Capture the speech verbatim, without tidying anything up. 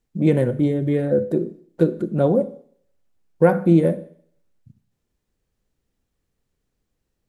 Bia này là bia bia tự tự tự nấu ấy, craft beer ấy.